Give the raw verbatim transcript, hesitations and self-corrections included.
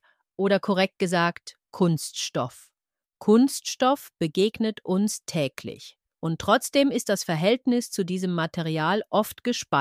oder korrekt gesagt Kunststoff. Kunststoff begegnet uns täglich. Und trotzdem ist das Verhältnis zu diesem Material oft gespalten.